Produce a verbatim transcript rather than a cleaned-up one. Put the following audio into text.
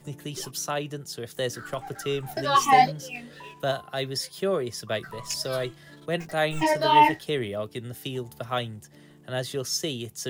technically subsidence or if there's a proper term for these things, but I was curious about this, so I went down to the River Ceiriog in the field behind, and as you'll see, it's a